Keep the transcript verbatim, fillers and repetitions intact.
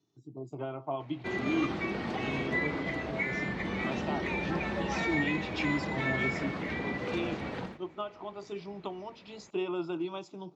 Se a galera fala o Big Three, mas tá, dificilmente times como esse, porque no final de contas você junta um monte de estrelas ali, mas que não